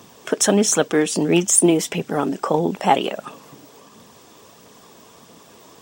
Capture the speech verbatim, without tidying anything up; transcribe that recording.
puts on his slippers, and reads the newspaper on the cold patio.